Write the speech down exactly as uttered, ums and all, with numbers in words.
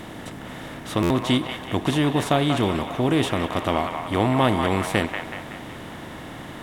そのうちろくじゅうごさい以上の高齢者の方はよんまんよんせん、